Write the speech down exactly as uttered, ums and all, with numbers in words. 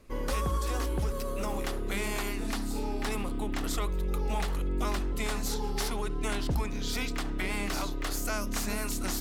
Это дело будет новый пенис. Ты могу прожёг, как мокрый полотенце. Сегодня я жгу не жизнь, пенис. Я поставил сенс на